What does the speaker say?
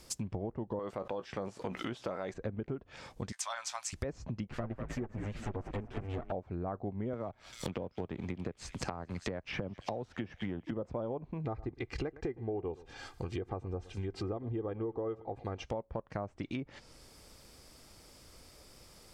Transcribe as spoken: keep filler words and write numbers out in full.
Bruttogolfer Deutschlands und Österreichs ermittelt und die zweiundzwanzig Besten, die qualifizierten sich für das Endturnier auf La Gomera und dort wurde in den letzten Tagen der Champ ausgespielt. Über zwei Runden nach dem Eclectic-Modus und wir fassen das Turnier zusammen hier bei nur Golf auf meinsportpodcast punkt de.